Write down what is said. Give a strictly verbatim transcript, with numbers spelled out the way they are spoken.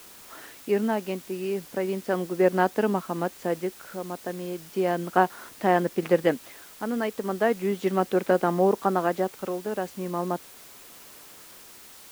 ИРНА агенттиги провинциянын губернатору Махамад Садик Матамедиянга таянып билдирди. Анын айтымында жүз жыйырма төрт адам ооруканага жаткырылды. Расмий маалымат